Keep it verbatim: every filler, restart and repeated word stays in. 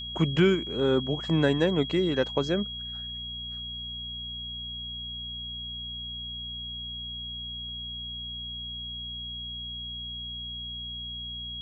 Coup deux, euh, Brooklyn Nine-Nine, ok. Et la troisième?